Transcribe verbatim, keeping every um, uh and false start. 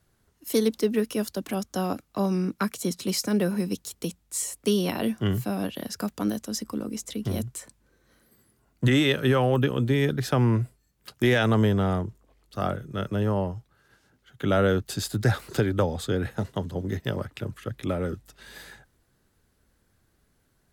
Filip, du brukar ju ofta prata om aktivt lyssnande och hur viktigt det är mm. för skapandet av psykologisk trygghet. Mm. Det är, ja, det, det är liksom, det är en av mina, så här, när, när jag försöker lära ut till studenter idag, så är det en av de grejer jag verkligen försöker lära ut.